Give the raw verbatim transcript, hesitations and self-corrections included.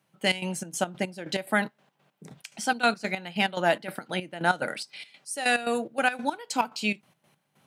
things, and some things are different. Some dogs are going to handle that differently than others. So what I want to talk to you